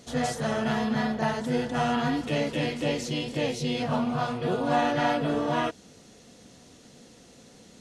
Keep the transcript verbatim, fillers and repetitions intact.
色色蓝蓝大紫桃蓝，给给给西给西红红，噜啊啦噜啊。